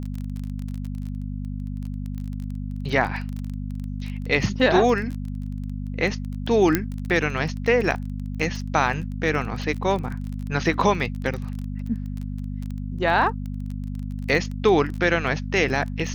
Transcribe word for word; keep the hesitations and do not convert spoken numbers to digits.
Ya. Es ya. tul, es tul, pero no es tela. Es pan, pero no se coma. No se come, perdón. ¿Ya? Es tul, pero no es tela. Es